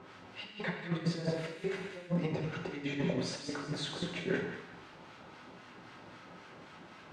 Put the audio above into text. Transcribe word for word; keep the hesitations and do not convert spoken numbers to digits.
kind of is a faithful interpretation of sacred scripture.